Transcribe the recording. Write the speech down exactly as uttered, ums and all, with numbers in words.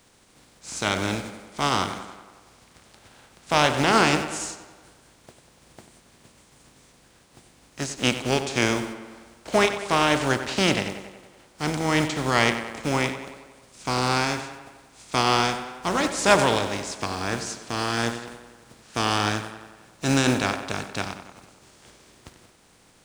seven, five. five ninths is equal to zero point five repeating. I'm going to write zero point five, five. I'll write several of these fives. five, five, and then dot, dot, dot.